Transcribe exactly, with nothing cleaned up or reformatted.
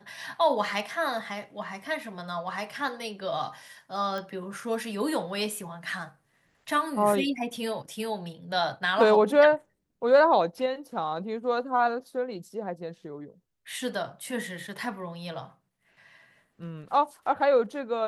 哦，我还看还我还看什么呢？我还看那个呃，比如说是游泳，我也喜欢看。张雨霏哦，还挺有挺有名的，拿了对，好多奖。我觉得我觉得他好坚强啊，听说他的生理期还坚持游泳。是的，确实是太不容易了。嗯，哦，啊，还有这个